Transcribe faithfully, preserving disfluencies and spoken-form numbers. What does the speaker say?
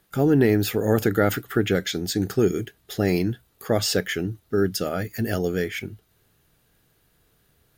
Common names for orthographic projections include plane, cross-section, bird's-eye, and elevation.